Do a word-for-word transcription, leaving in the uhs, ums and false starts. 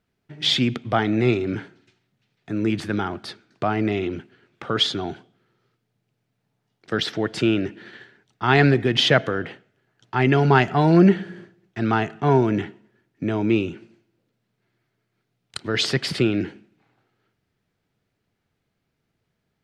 sheep by name and leads them out. By name, personal. Verse fourteen, I am the good shepherd. I know my own, and my own know me. Verse sixteen,